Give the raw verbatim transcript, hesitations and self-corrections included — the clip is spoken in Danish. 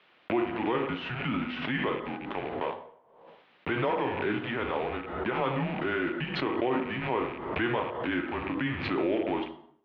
hvor de berømte cyklede Schneeballbåden kommer fra. Men nok om alle de her navne. Jeg har nu øh, Victor Røg Lindholm med mig øh, på en forbindelse over vores